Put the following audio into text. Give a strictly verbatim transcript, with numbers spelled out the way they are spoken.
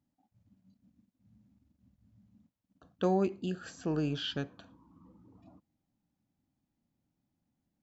кто их слышит